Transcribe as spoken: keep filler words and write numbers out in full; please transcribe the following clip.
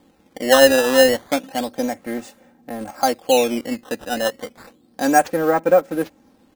a wide array of front panel connectors, and high quality inputs on that tape. And that's going to wrap it up for this